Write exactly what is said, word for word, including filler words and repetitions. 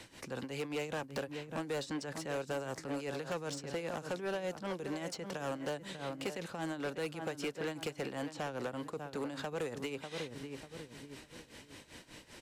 Larında hem yayraptır. on beşinji oktyabrda atlyň ýerli habarçysy Ahal welaýatynyň bir näçe etrafynda keselhanalarda gepatit bilen kesellenen çağılaryň köpdigini habar berdi.